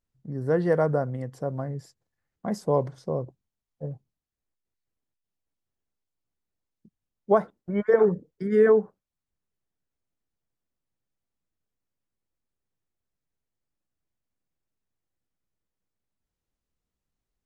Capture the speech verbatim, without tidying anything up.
Exageradamente, sabe? Mas, mas sobe, sobe. É. Ué, e eu? E eu?